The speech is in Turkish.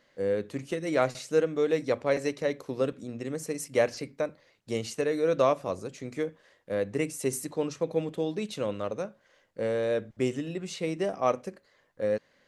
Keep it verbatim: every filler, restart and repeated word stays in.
Eee, Türkiye'de yaşlıların böyle yapay zekâyı kullanıp indirme sayısı gerçekten gençlere göre daha fazla. Çünkü, eee, direkt sesli konuşma komutu olduğu için onlarda, eee, belirli bir şeyde artık, eee